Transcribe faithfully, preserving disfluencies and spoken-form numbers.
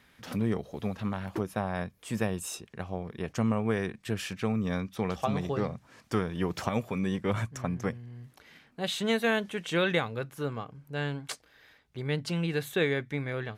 团队有活动，他们还会再聚在一起，然后也专门为这十周年做了这么一个对有团魂的一个团队。嗯，那十年虽然就只有两个字嘛，但里面经历的岁月并没有两